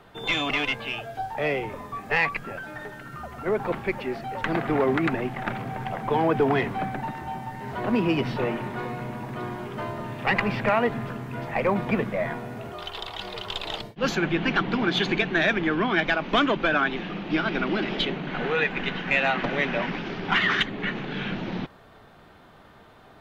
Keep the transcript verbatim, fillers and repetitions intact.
Do nudity. Hey, an actor. Miracle Pictures is gonna do a remake of Gone with the Wind. Let me hear you say, frankly, Scarlett, I don't give a damn. Listen, if you think I'm doing this just to get into heaven, you're wrong. I got a bundle bet on you. You're not gonna win, ain't you? I will if you get your head out the window.